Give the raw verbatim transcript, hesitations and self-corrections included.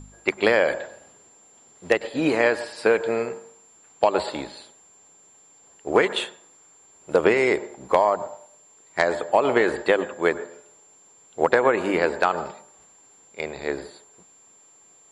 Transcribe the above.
declared that he has certain policies which, the way God has always dealt with whatever he has done in his